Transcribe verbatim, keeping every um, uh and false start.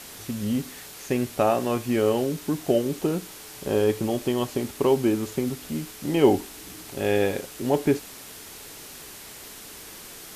conseguir sentar no avião por conta é, que não tem um assento para obeso, sendo que, meu, é, uma pessoa